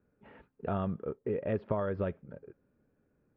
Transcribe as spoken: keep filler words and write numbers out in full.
um, as far as like